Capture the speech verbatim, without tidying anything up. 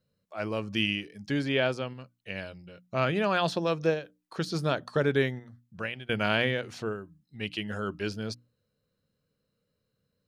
I love the enthusiasm. And, uh, you know, I also love that Chris is not crediting Brandon and I for making her business